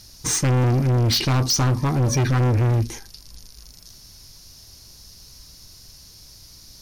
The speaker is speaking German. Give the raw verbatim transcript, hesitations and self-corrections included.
wenn man einen Stabsauger an sie ranhält.